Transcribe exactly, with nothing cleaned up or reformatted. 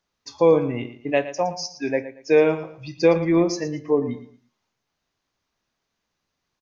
Leone est la tante de l'acteur Vittorio Sanipoli.